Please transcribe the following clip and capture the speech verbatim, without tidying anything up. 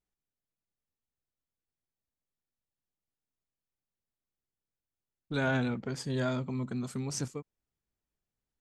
Claro, pues sí, ya como que nos fuimos, se fue.